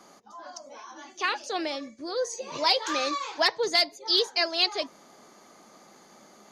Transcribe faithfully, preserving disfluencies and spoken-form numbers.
Councilman Bruce Blakeman represents East Atlanta.